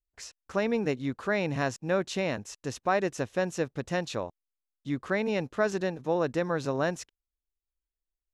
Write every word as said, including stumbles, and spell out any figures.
claiming that Ukraine has no chance, despite its offensive potential. Ukrainian President Volodymyr Zelensky